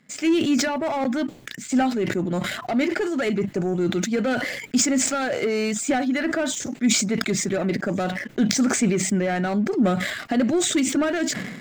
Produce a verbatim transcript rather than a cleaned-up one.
mesleği icabı aldığı silahla yapıyor bunu. Amerika'da da elbette bu oluyordur. Ya da işte mesela e, siyahilere karşı çok büyük şiddet gösteriyor Amerikalılar. Irkçılık seviyesinde yani, anladın mı? Hani bu suistimali açık